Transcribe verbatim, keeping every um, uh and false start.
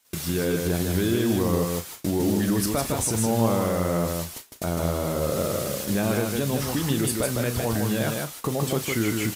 d'y, d'y arriver, où, euh, où, où il n'ose pas forcément... Euh, euh, il a un rêve bien enfoui, mais il n'ose pas le mettre en lumière. Comment toi tu, tu